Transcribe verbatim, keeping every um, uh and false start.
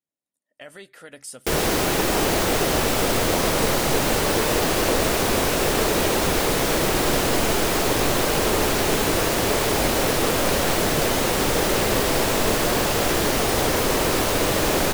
Every critics of